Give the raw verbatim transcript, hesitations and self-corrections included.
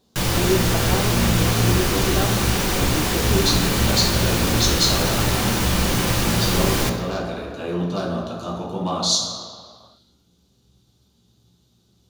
Lääkäreitä ei ollut ainoatakaan koko maassa.